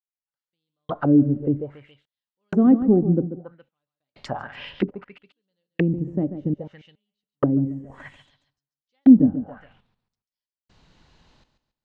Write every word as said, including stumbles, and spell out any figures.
over fifty. As I call them the intersection, race, gender.